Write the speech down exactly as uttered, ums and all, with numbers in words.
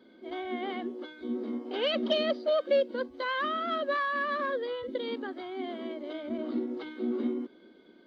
Es que Jesucristo estaba de entre padres.